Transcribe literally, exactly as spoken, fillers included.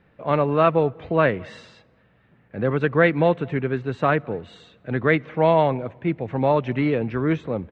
on a level place. And there was a great multitude of his disciples, and a great throng of people from all Judea and Jerusalem,